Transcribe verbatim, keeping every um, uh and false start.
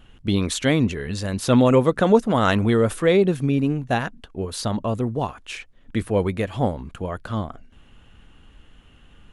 Being strangers and somewhat overcome with wine, we are afraid of meeting that or some other watch before we get home to our khan.